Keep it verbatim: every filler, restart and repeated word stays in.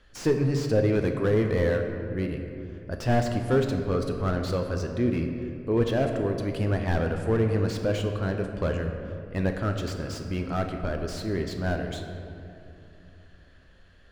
sit in his study with a grave air, reading, a task he first imposed upon himself as a duty, but which afterwards became a habit, affording him a special kind of pleasure in the consciousness of being occupied with serious matters.